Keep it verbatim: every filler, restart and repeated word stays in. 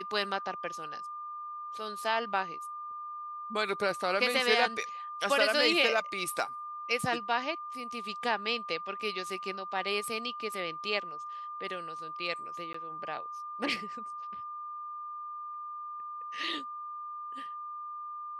pueden matar personas. Son salvajes. Bueno, pero hasta ahora Que me se dice la, vean, pi- hasta por ahora eso me diste la dije, pista. es De- salvaje científicamente, porque yo sé que no parecen y que se ven tiernos, pero no son tiernos, ellos son bravos.